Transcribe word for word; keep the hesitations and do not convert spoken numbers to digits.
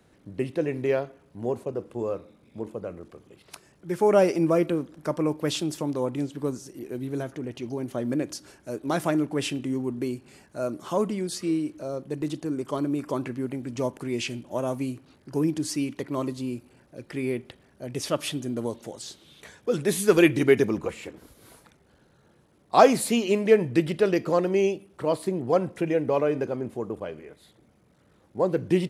Digital India, more for the poor, more for the underprivileged. Before I invite a couple of questions from the audience, because we will have to let you go in five minutes, uh, my final question to you would be, um, how do you see uh, the digital economy contributing to job creation, or are we going to see technology uh, create uh, disruptions in the workforce? Well, this is a very debatable question. I see Indian digital economy crossing one trillion dollars in the coming four to five years. Once the digital